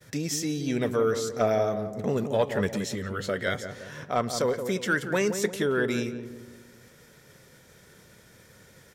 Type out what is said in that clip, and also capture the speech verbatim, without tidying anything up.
D C universe, um, well, an alternate D C universe, I guess. Um, so it features Wayne's security